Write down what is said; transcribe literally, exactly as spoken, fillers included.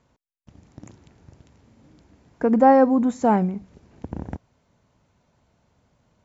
когда я буду сами